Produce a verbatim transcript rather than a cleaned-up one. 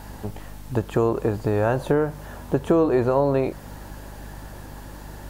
The tool is the answer. The tool is only